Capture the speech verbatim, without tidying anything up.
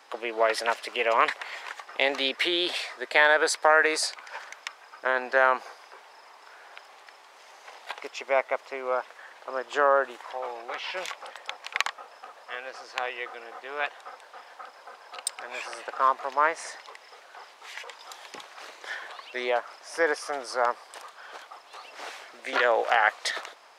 will be wise enough to get on. N D P, the cannabis parties, and um, get you back up to uh, a majority coalition. And this is how you're going to do it. And this is the compromise. The uh, Citizens uh, Veto Act